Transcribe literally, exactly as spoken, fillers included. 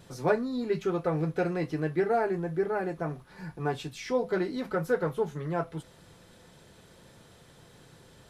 Звонили, что-то там в интернете набирали, набирали, там, значит, щелкали, и в конце концов меня отпустили.